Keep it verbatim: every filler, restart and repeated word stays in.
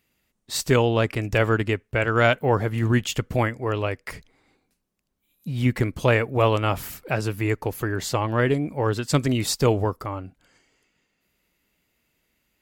still like endeavor to get better at, or have you reached a point where like you can play it well enough as a vehicle for your songwriting, or is it something you still work on?